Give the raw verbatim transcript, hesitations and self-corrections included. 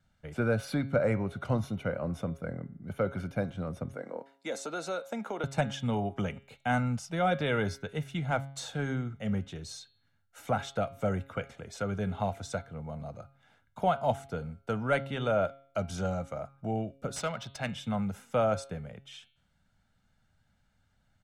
So they're super able to concentrate on something, focus attention on something. Or yeah, so there's a thing called attentional blink. And the idea is that if you have two images flashed up very quickly, so within half a second of one another, quite often the regular observer will put so much attention on the first image